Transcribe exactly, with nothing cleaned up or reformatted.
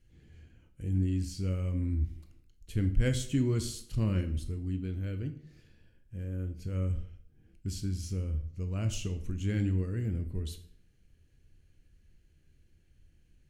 in these um, tempestuous times that we've been having. And uh, this is uh, the last show for January, and of course,